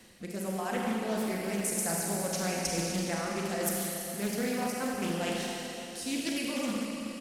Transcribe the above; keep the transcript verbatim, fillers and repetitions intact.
Because a lot of people, if you're really successful, will try and take you down because they're through your own company. Like, keep the people who